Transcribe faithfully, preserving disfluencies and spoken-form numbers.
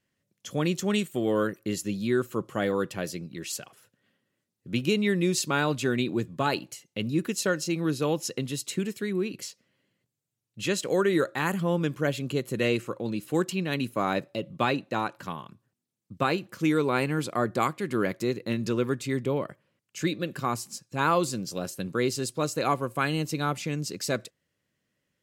twenty twenty-four is the year for prioritizing yourself. Begin your new smile journey with Byte, and you could start seeing results in just two to three weeks. Just order your at-home impression kit today for only fourteen ninety-five at byte dot com. Byte clear aligners are doctor-directed and delivered to your door. Treatment costs thousands less than braces, plus they offer financing options, except